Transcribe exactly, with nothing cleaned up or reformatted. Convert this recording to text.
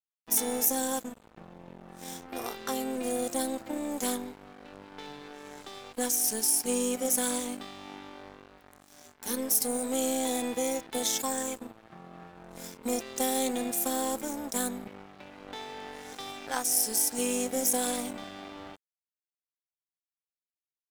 dù giờ nó anh như đang đắng lass es Liebe sein. Kannst du mir ein Bild beschreiben mit deinen Farben dann? Lass es Liebe sein.